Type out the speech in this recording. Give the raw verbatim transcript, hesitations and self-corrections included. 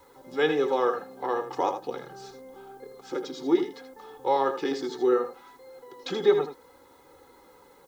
Many of our, our crop plants, such as wheat, are cases where two different